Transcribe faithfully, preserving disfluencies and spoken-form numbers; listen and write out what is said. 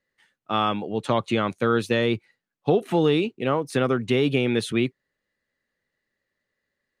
Um, we'll talk to you on Thursday. Hopefully, you know, it's another day game this week.